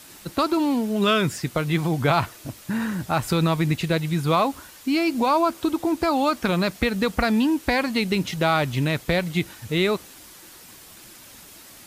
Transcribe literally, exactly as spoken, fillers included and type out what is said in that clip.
todo um lance para divulgar a sua nova identidade visual e é igual a tudo quanto é outra, né? Perdeu, para mim, perde a identidade, né? Perde eu